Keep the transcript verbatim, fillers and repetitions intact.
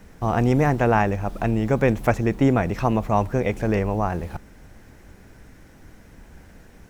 อ๋ออันนี้ไม่อันตรายเลยครับอันนี้ก็เป็น facility ใหม่ที่เข้ามาพร้อมเครื่องเอ็กซเรย์เมื่อวานเลยครับ